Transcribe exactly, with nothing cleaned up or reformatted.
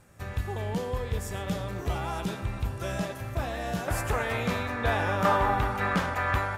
Oh, yes, I'm riding that fast train now.